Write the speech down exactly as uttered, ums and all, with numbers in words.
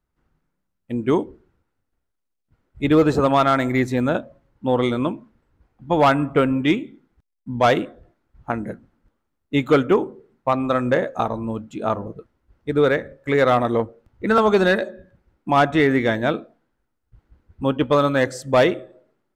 Into ഇരുപത് ശതമാനമാണ് increase ചെയ്യുന്നത് നൂറിൽ നിന്നും. അപ്പോൾ one twenty by hundred equal to പന്ത്രണ്ട് അറുന്നൂറ്റി അറുപത്. ഇതുവരെ ക്ലിയർ ആണല്ലോ. ഇനി നമുക്കിതിനെ മാറ്റി എഴുതി കഴിഞ്ഞാൽ നൂറ്റി പതിനൊന്ന് എക്സ് ബൈ